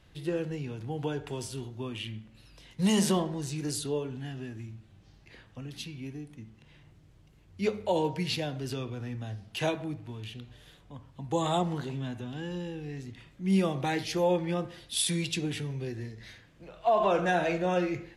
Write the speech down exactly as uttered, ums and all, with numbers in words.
در نیاد، ما باید پاسخ باشیم، نظام و زیر سوال نبریم. حالا چی گرفتید؟ یه آبیش هم بذار برای من کبود باشه با همون قیمت ها میان بچه ها میان سویچ بهشون بده. آقا نه اینا